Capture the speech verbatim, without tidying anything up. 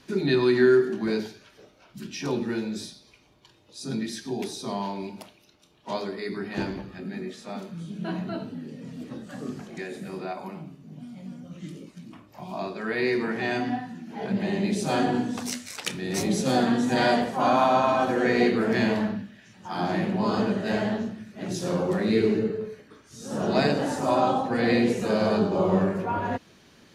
familiar with the children's Sunday school song, Father Abraham had many sons? You guys know that one? Father Abraham had many sons, many sons had Father Abraham. I am one of them, and so are you. So let's all praise the Lord.